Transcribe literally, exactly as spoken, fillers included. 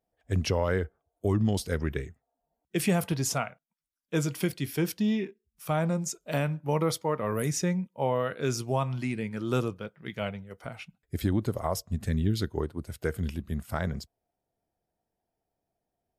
enjoy almost every day. If you have to decide, is it fifty-fifty finance and motorsport or racing, or is one leading a little bit regarding your passion? If you would have asked me ten years ago, it would have definitely been finance.